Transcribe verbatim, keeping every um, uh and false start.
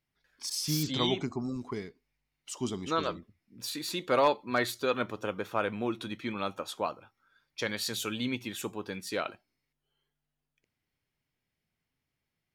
Sì, sì, trovo che comunque... Scusami, no, scusami. No, sì, sì, però Miles Turner potrebbe fare molto di più in un'altra squadra. Cioè, nel senso, limiti il suo potenziale.